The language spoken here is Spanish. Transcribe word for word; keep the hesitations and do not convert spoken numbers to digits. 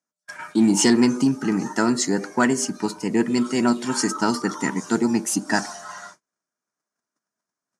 inicialmente implementado en Ciudad Juárez y posteriormente en otros estados del territorio mexicano.